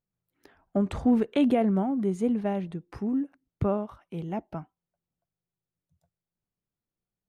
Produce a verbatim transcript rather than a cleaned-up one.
On trouve également des élevages de poules, porcs et lapins.